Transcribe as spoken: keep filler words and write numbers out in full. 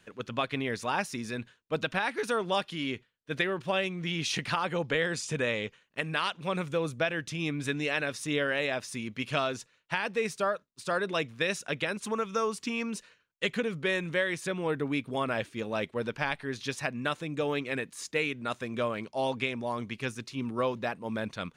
with the Buccaneers last season, but the Packers are lucky that they were playing the Chicago Bears today and not one of those better teams in the N F C or A F C, because had they start started like this against one of those teams, it could have been very similar to week one, I feel like, where the Packers just had nothing going and it stayed nothing going all game long because the team rode that momentum.